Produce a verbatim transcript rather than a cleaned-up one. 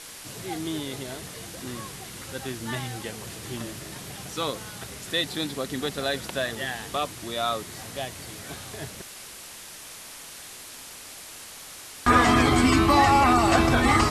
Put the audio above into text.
Me here. Mm. That is main game opinion. So, stay tuned for Kimbeta Lifestyle. Yeah. Pap, we out. Got you.